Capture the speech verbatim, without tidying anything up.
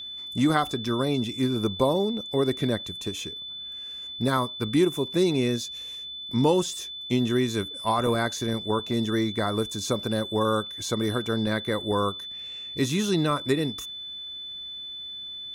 You have to derange either the bone or the connective tissue. Now, the beautiful thing is most injuries of auto accident, work injury, guy lifted something at work, somebody hurt their neck at work, is usually not, they didn't